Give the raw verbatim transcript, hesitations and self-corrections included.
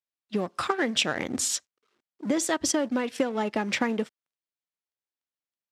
your car insurance. This episode might feel like I'm trying to